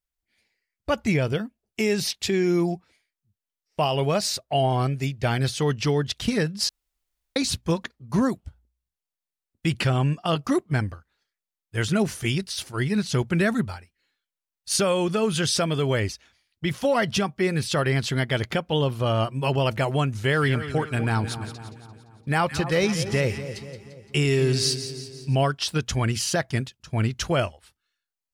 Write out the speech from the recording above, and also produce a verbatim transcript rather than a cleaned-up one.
But the other is to follow us on the Dinosaur George Kids Facebook group. Become a group member. There's no fee. It's free and it's open to everybody. So those are some of the ways. Before I jump in and start answering, I got a couple of, uh, well, I've got one very, very important, important announcement. announcement. Now, today's date is March the twenty-second, twenty twelve.